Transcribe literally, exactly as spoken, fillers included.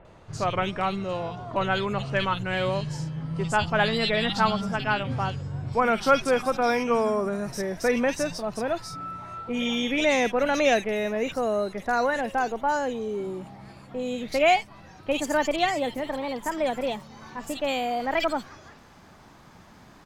arrancando con algunos temas nuevos. Quizás para el año que viene ya vamos a sacar un par. Bueno, yo al C D J vengo desde hace seis meses, más o menos. Y vine por una amiga que me dijo que estaba bueno, que estaba copado y... Y llegué, que hice hacer batería y al final terminé el ensamble y batería. Así que me recopó.